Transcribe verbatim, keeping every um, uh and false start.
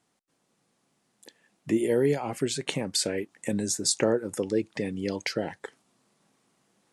The area offers a campsite and is the start of the Lake Daniell Track.